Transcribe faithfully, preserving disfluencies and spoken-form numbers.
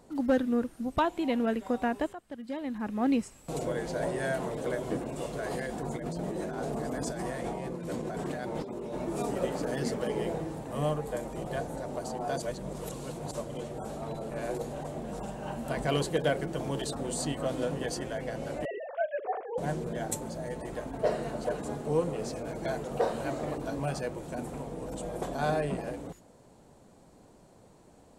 gubernur, bupati, dan wali kota tetap terjalin harmonis. Boleh saya mengklaim saya itu klaim sepihak, karena saya ingin menempatkan diri saya sebagai gubernur dan tidak kapasitas saya sebagai gubernur. Ya. Nah, kalau sekedar ketemu diskusi konten ya silakan, tapi kan ya saya tidak siapapun ya silakan. Yang pertama saya bukan pengurus partai. Ya.